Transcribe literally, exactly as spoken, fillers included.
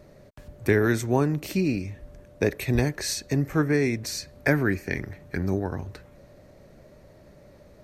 There is one key that connects and pervades everything in the world.